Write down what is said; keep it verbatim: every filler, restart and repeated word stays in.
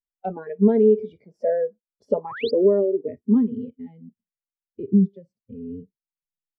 amount of money because you can serve so much of the world with money. And it was just a